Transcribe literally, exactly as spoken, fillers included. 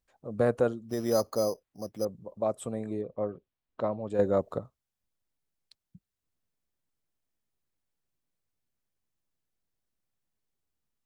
बेहतर देवी आपका मतलब बात सुनेंगे और काम हो जाएगा आपका।